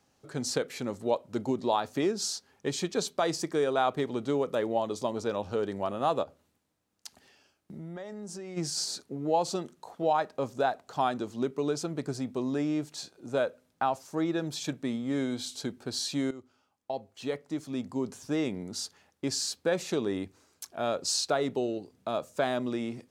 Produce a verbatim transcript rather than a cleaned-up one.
conception of what the good life is. It should just basically allow people to do what they want as long as they're not hurting one another. Menzies wasn't quite of that kind of liberalism because he believed that our freedoms should be used to pursue objectively good things, especially uh, stable uh, family